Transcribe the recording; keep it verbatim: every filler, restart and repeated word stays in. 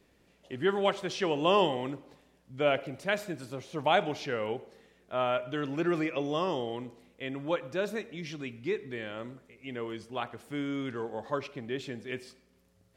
If you ever watch the show Alone, the contestants, it's a survival show, uh, they're literally alone, and what doesn't usually get them, you know, is lack of food or, or harsh conditions. It's